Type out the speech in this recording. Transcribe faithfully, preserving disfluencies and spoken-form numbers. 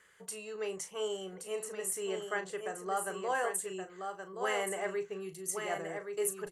do you maintain do you intimacy maintain and friendship and love and loyalty and love and loyalty when everything you do together is put